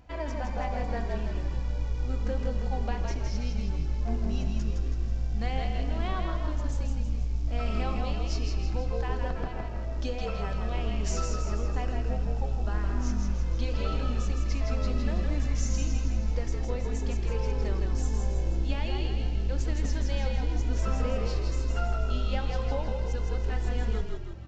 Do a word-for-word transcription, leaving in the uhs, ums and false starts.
Nas batalhas da vida, lutando um combate digno, bonito, né? E não é uma coisa assim, é realmente voltada para guerra, não é isso. É lutar um bom combate, guerreiro no sentido de não desistir das coisas que acreditamos. E aí, eu selecionei alguns dos trechos e aos poucos eu vou trazendo